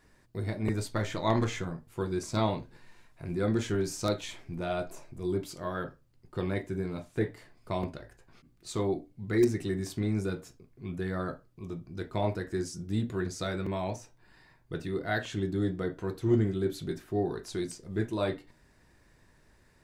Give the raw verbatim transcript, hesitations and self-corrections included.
We need a special embouchure for this sound, and the embouchure is such that the lips are connected in a thick contact. So basically this means that they are the, the contact is deeper inside the mouth, but you actually do it by protruding the lips a bit forward. So it's a bit like